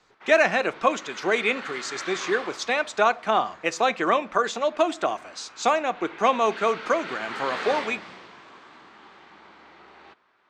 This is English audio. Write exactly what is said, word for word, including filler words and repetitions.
Get ahead of postage rate increases this year with Stamps dot com. It's like your own personal post office. Sign up with promo code PROGRAM for a four-week